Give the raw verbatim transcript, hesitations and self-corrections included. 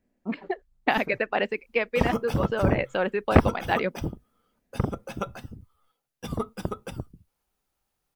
¿Qué te parece? ¿Qué opinas tú sobre, sobre este tipo de comentarios?